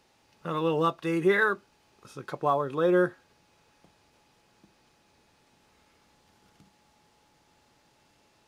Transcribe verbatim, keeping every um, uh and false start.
Got a little update here. This is a couple hours later.